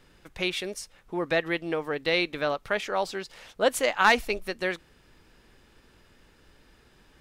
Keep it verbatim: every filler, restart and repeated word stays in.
patients who were bedridden over a day develop pressure ulcers. Let's say I think that there's